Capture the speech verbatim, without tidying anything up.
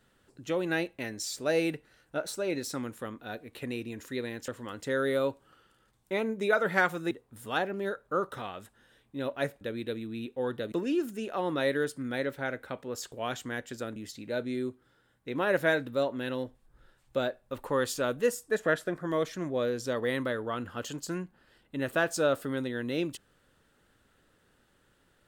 Joey Knight and Slade. Uh, Slade is someone from uh, a Canadian freelancer from Ontario. And the other half of the Vladimir Urkov. You know, I W W E or W. I believe the All-Nighters might have had a couple of squash matches on U C W. They might have had a developmental. But, of course, uh, this, this wrestling promotion was uh, ran by Ron Hutchinson. And if that's a familiar name...